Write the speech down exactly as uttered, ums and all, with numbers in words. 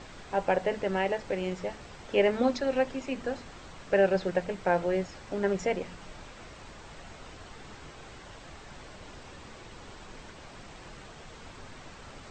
aparte del tema de la experiencia, quiere muchos requisitos, pero resulta que el pago es una miseria.